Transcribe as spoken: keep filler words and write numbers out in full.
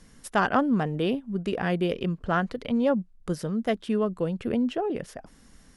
Start on Monday with the idea implanted in your bosom that you are going to enjoy yourself.